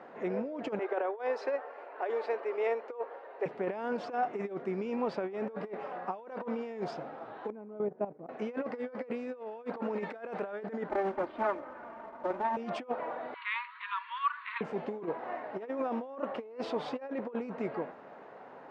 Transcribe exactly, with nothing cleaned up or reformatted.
En muchos nicaragüenses hay un sentimiento de esperanza y de optimismo, sabiendo que ahora comienza una nueva etapa. Y es lo que yo he querido hoy comunicar a través de mi presentación, cuando he dicho que el amor es el futuro. Y hay un amor que es social y político.